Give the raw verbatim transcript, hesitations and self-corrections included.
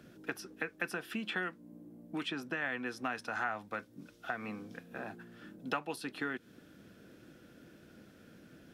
it's it's a feature which is there and is nice to have, but I mean, uh, double security